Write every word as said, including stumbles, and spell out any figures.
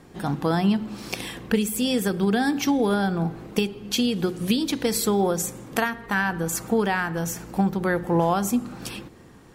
campanha, precisa, durante o ano, ter tido vinte pessoas tratadas, curadas com tuberculose.